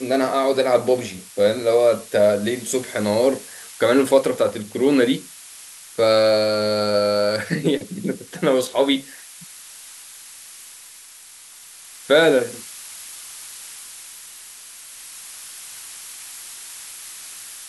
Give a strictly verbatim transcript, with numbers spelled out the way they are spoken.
ان انا اقعد العب ببجي، فاهم؟ اللي هو انت ليل صبح نهار، كمان الفتره بتاعت الكورونا دي. ف يعني أنا كنت انا واصحابي فعلا.